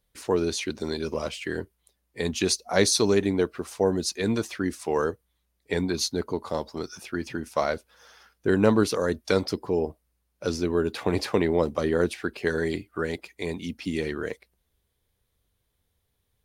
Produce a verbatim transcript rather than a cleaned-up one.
for this year than they did last year, and just isolating their performance in the three four and this nickel complement, the three three five, their numbers are identical as they were to twenty twenty-one by yards per carry rank and E P A rank.